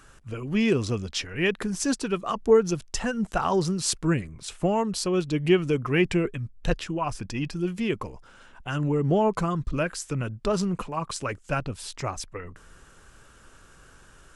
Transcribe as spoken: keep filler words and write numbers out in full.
The wheels of the chariot consisted of upwards of ten thousand springs, formed so as to give the greater impetuosity to the vehicle, and were more complex than a dozen clocks like that of Strasbourg.